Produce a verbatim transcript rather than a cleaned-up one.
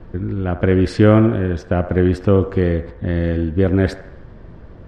La previsión está previsto que el viernes